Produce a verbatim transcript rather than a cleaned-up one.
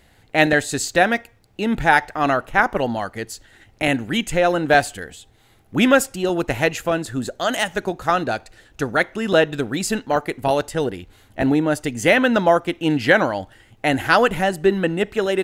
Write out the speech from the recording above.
and their systemic impact on our capital markets and retail investors. We must deal with the hedge funds whose unethical conduct directly led to the recent market volatility, and we must examine the market in general and how it has been manipulated